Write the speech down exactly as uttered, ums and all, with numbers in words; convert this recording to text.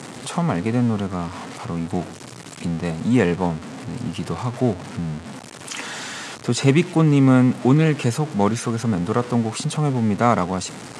처음 알게 된 노래가 바로 이 곡인데 이 앨범이기도 하고 음. 또 제비꽃님은 오늘 계속 머릿속에서 맴돌았던 곡 신청해봅니다 라고 하시,